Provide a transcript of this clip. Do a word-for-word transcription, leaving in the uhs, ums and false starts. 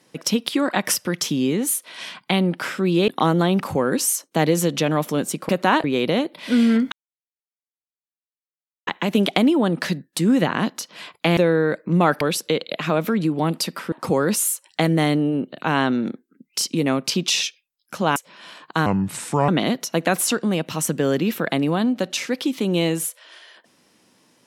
Like, take your expertise and create an online course that is a general fluency course. Get that, create it. Mm-hmm. I think anyone could do that, and their mark course, it, however you want to create a course, and then um, t- you know teach class um, from it. Like, that's certainly a possibility for anyone. The tricky thing is